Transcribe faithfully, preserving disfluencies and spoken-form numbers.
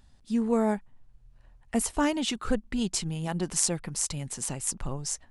You were as fine as you could be to me under the circumstances, I suppose.